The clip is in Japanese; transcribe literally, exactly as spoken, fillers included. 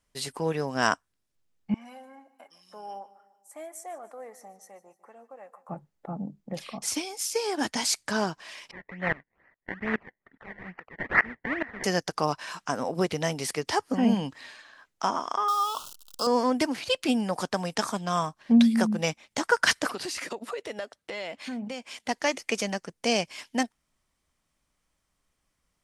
受講料が。えー、えっと、先生はどういう先生でいくらぐらいかかったんですか？先生は確か、えっとね、手だったかは、あの、覚えてないんですけど、多はい。分、ああ、うん、でもフィリピンの方もいたかな。うん。とにかくね、高かったことしか覚えてなくて、はい。で、高いだけじゃなくて、なん